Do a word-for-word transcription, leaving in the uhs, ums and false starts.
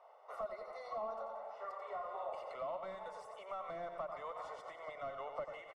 Verliert die Ader? Ich glaube, dass es immer mehr patriotische Stimmen in Europa gibt.